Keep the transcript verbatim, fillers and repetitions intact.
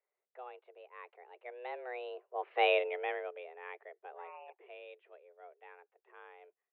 going to be accurate. Like, your memory will fade and your memory will be inaccurate, but, like, right. the page, what you wrote down at the time,